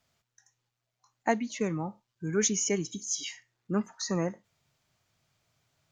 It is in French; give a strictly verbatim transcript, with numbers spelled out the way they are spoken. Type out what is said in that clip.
Habituellement, le logiciel est fictif, non fonctionnel.